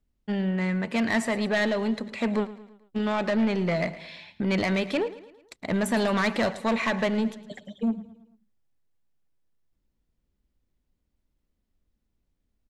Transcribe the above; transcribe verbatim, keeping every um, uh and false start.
مكان اثري بقى لو انتوا بتحبوا النوع ده من ال من الاماكن. مثلا لو معاكي اطفال حابه ان انت تاخديهم.